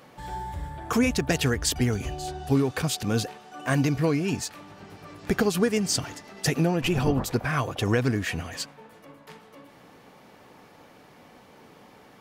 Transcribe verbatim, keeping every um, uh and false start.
Create a better experience for your customers and employees. Because with Insight, technology holds the power to revolutionize.